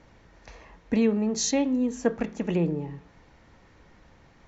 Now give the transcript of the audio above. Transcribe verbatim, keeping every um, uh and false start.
при уменьшении сопротивления